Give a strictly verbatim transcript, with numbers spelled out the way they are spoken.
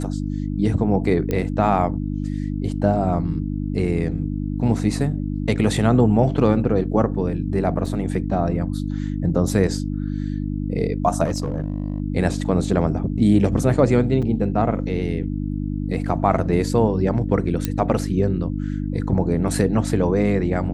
Y es como que está, está eh, ¿cómo se dice? Eclosionando un monstruo dentro del cuerpo de, de la persona infectada, digamos. Entonces eh, pasa eso en, en As- cuando se la maldad. Y los personajes básicamente tienen que intentar eh, escapar de eso, digamos, porque los está persiguiendo. Es como que no se, no se lo ve, digamos.